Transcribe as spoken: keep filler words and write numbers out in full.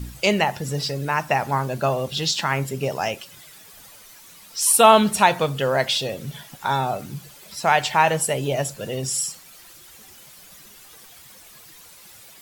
in that position not that long ago of just trying to get like some type of direction. Um, so I try to say yes, but it's,